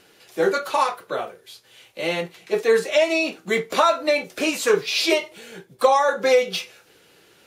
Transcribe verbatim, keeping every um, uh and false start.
They're the Koch brothers. And if there's any repugnant piece of shit, garbage,